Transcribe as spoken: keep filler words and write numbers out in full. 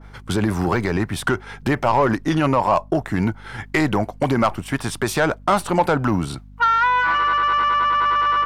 Vous allez vous régaler puisque des paroles, il n'y en aura aucune. Et donc, on démarre tout de suite, c'est spécial Instrumental Blues.